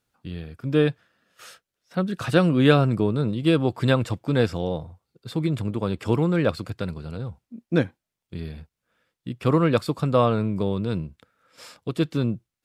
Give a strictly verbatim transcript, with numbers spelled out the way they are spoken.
예. 근데 사람들이 가장 의아한 거는 이게 뭐 그냥 접근해서 속인 정도가 아니라 결혼을 약속했다는 거잖아요. 네. 예. 이 결혼을 약속한다는 거는 어쨌든